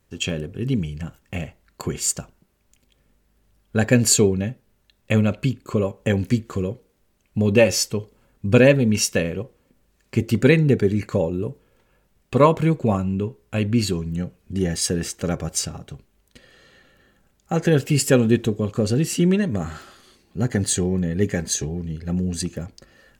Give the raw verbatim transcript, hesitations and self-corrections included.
celebre di Mina è questa. La canzone è, una piccolo, è un piccolo, modesto, breve mistero che ti prende per il collo proprio quando hai bisogno di essere strapazzato. Altri artisti hanno detto qualcosa di simile, ma la canzone, le canzoni, la musica